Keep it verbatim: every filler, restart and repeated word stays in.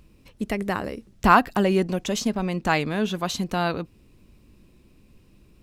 i tak dalej. Tak, ale jednocześnie pamiętajmy, że właśnie ta